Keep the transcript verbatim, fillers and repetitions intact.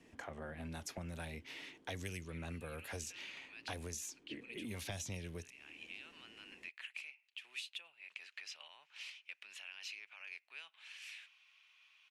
cover, and that's one that I, I really remember because I was, you know, fascinated with. 좋으시죠? 예, 계속해서 예쁜 사랑하시길 바라겠고요.